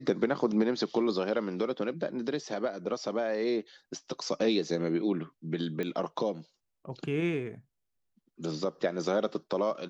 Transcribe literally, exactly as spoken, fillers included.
جدا، بناخد بنمسك كل ظاهره من دولت ونبدا ندرسها بقى دراسه بقى ايه، استقصائيه زي ما بيقولوا بال... بالارقام. اوكي. بالظبط، يعني ظاهره الطلاق